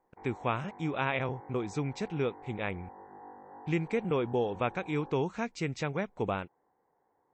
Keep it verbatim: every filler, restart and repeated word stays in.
Từ khóa u a lờ, nội dung chất lượng, hình ảnh, liên kết nội bộ và các yếu tố khác trên trang web của bạn.